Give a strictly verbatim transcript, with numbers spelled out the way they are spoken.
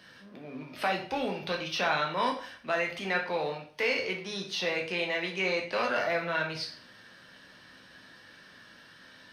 fa il punto, diciamo, Valentina Conte, e dice che i Navigator è una missione